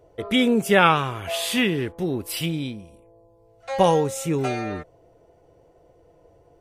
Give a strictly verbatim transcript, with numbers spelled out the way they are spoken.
兵家事不期，包休